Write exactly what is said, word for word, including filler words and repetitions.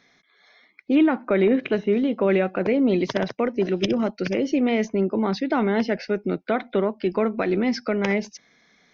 Illak oli ühtlasi ülikooli akadeemilise spordiklubi juhatuse esimees ning oma südameasjaks võtnud Tartu Rocki korvpallimeeskonna eest seista.